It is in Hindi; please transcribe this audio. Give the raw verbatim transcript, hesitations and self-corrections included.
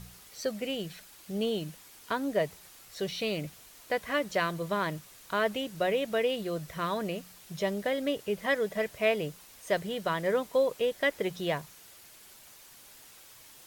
सुग्रीव, नील, अंगद, सुषेण तथा जांबवान आदि बड़े बड़े योद्धाओं ने जंगल में इधर उधर फैले सभी वानरों को एकत्र किया।